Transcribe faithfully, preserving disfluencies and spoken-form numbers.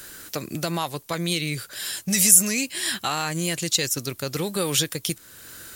Там дома вот по мере их новизны, они отличаются друг от друга, уже какие-то